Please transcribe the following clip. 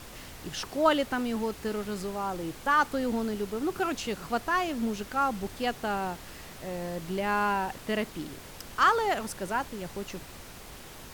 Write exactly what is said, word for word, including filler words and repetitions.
І в школі там його тероризували, і тато його не любив. Ну, коротше, хватає в мужика букета е, для терапії. Але розказати я хочу